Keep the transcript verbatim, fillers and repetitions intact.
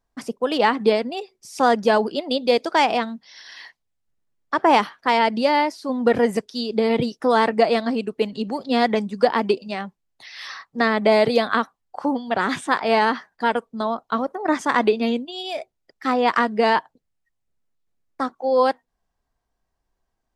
masih kuliah, dia ini sejauh ini dia itu kayak yang apa ya, kayak dia sumber rezeki dari keluarga yang ngehidupin ibunya dan juga adiknya. Nah, dari yang aku merasa ya, Kartno, aku tuh merasa adiknya ini kayak agak takut